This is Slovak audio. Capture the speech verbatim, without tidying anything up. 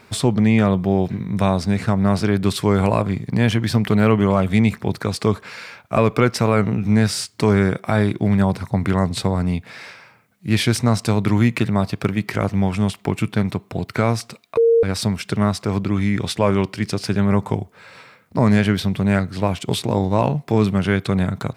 osobný, alebo vás nechám nazrieť do svojej hlavy. Nie, že by som to nerobil aj v iných podcastoch, ale predsa len dnes to je aj u mňa o takom bilancovaní. Je šestnásteho druhého keď máte prvýkrát možnosť počuť tento podcast a ja som štrnásteho druhého oslavil tridsaťsedem rokov. No nie, že by som to nejak zvlášť oslavoval, povedzme, že je to nejaká